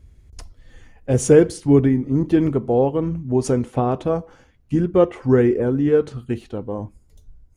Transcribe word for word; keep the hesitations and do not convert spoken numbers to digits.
Er selbst wurde in Indien geboren, wo sein Vater Gilbert Ray Elliot Richter war.